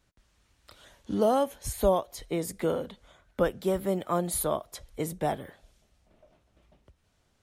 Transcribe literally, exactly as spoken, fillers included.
Love sought is good, but given unsought is better.